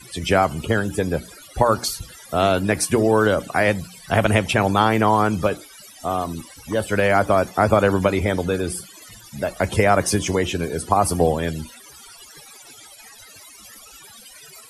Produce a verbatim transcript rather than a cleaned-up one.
It's a job from Carrington to Parks uh, next door. To, I had I happen to have Channel nine on, but um, yesterday I thought I thought everybody handled it as a chaotic situation as possible, and